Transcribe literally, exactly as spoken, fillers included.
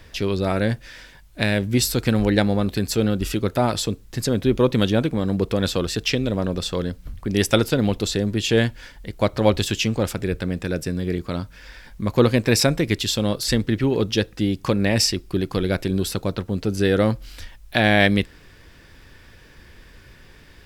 ci usare. Eh, visto che non vogliamo manutenzione o difficoltà, sono tendenzialmente tutti i prodotti immaginate come un bottone solo, si accendono e vanno da soli, quindi l'installazione è molto semplice e quattro volte su cinque la fa direttamente l'azienda agricola. Ma quello che è interessante è che ci sono sempre più oggetti connessi, quelli collegati all'industria quattro punto zero. eh,